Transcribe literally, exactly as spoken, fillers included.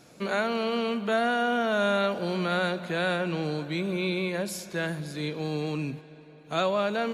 أنباء ما كانوا به يستهزئون. أولم